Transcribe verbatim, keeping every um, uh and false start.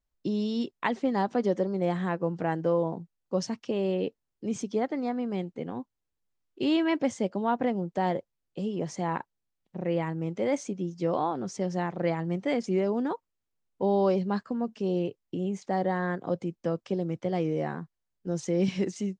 Y al final, pues yo terminé ajá, comprando cosas que ni siquiera tenía en mi mente, ¿no? Y me empecé como a preguntar, hey, o sea, ¿realmente decidí yo? No sé, o sea, ¿realmente decide uno? ¿O es más como que Instagram o TikTok que le mete la idea? No sé si